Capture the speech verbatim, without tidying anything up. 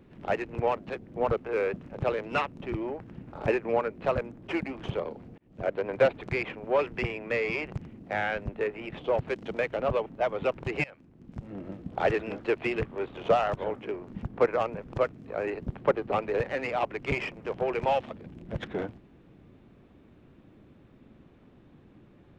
I didn't want to, want to uh, tell him not to. I didn't want to tell him to do so. That an investigation was being made, and uh, he saw fit to make another. That was up to him. Mm-hmm. I didn't uh, feel it was desirable to put it on put uh, put it under any obligation to hold him off of it. That's good.